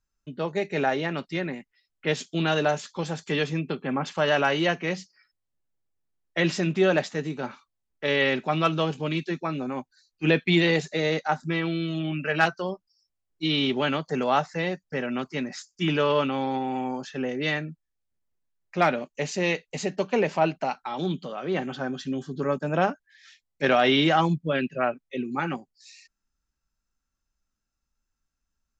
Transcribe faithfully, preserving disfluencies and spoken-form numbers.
un toque que la I A no tiene, que es una de las cosas que yo siento que más falla la I A, que es el sentido de la estética, el cuándo algo es bonito y cuándo no. Tú le pides, eh, hazme un relato y bueno, te lo hace, pero no tiene estilo, no se lee bien. Claro, ese, ese toque le falta aún todavía, no sabemos si en un futuro lo tendrá, pero ahí aún puede entrar el humano.